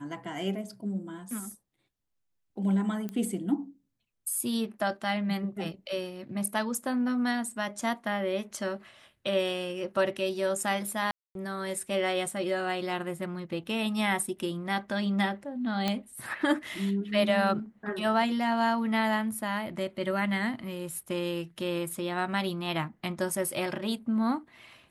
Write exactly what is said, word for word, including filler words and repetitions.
La cadera es como Mm. más, como la más difícil, ¿no? Sí, totalmente. Eh, me está gustando más bachata, de hecho, eh, porque yo salsa no es que la haya sabido bailar desde muy pequeña, así que innato, innato no es. Pero Mm, yo bailaba una danza de peruana, este, que se llama marinera. Entonces el ritmo